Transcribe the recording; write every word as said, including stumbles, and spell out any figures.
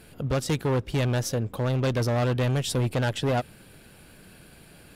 Bloodseeker with P M S and Culling Blade does a lot of damage, so he can actually out